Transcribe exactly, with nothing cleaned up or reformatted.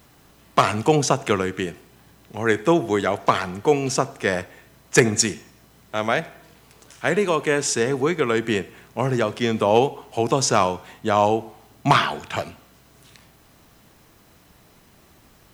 辦公室嘅裏邊，我哋都會有辦公室嘅政治，係咪？喺呢個嘅社會嘅裏邊，我哋又見到好多時候有矛盾。